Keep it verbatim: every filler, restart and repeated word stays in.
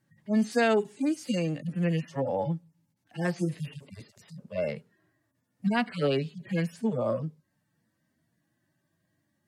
And so pacing a diminished role as the official takes away. Naturally, he turns to the world